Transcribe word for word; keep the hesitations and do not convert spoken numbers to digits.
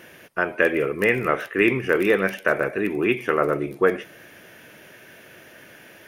Anteriorment els crims havien estat atribuïts a la delinqüència organitzada.